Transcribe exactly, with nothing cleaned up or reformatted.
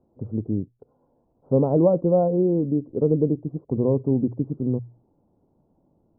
طفل كبير. فمع الوقت بقى ايه بيك... الراجل ده بيكتشف قدراته وبيكتشف انه